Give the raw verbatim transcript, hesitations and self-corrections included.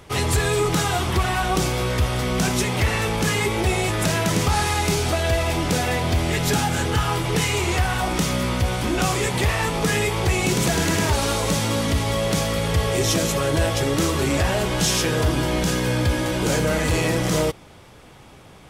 Just my natural reaction when I hear from